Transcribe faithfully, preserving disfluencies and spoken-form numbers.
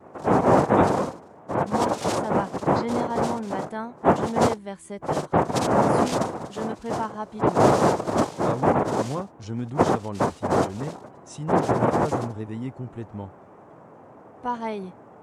Moi, ça va. Généralement le matin, je me lève vers sept heures. Ensuite, je me prépare rapidement. Ah oui, moi, je me douche avant le petit déjeuner, sinon je n'arrive pas à me réveiller complètement. Pareil.